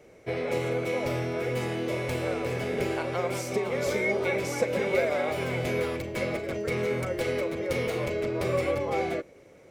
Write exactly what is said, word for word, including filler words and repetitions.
I'm still too insecure.